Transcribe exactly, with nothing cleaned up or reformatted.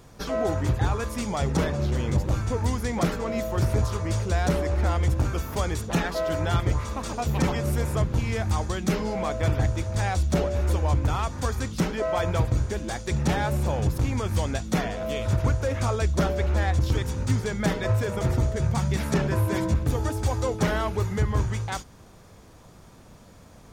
Reality, my wet dreams. Perusing my twenty-first century classic comics. The fun is astronomical. I figured since I'm here, I'll renew my galactic passport. So I'm not persecuted by no galactic asshole. Schemers on the ass. Yeah. With their holographic hat tricks. Using magnetism to pickpocket citizens. Tourists walk around with memory app.